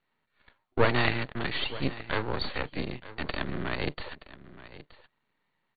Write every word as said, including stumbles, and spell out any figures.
When I had my sheep I was happy, and am made.